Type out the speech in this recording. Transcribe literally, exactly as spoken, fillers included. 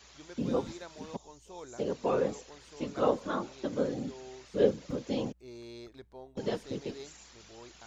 yo me puedo ir a modo consola. Modo consola, Windows, eh, le pongo C M D, me voy a